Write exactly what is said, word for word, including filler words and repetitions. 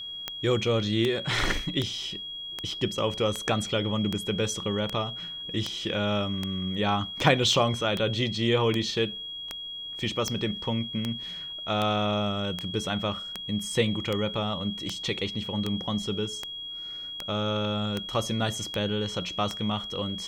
Yo, Georgie, ich, ich geb's auf, du hast ganz klar gewonnen, du bist der bessere Rapper. Ich, ähm, ja, keine Chance, Alter. G G, holy shit. Viel Spaß mit den Punkten. Äh, du bist einfach insane guter Rapper und ich check echt nicht, warum du in Bronze bist. Äh, trotzdem nices Battle, es hat Spaß gemacht und